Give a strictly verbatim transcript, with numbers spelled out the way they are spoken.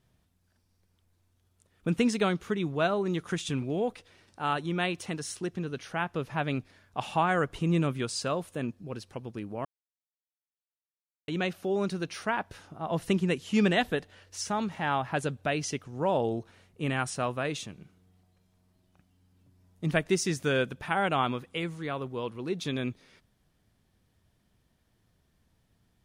When things are going pretty well in your Christian walk, uh, you may tend to slip into the trap of having a higher opinion of yourself than what is probably warranted. You may fall into the trap uh, of thinking that human effort somehow has a basic role in our salvation. In fact, this is the, the paradigm of every other world religion, and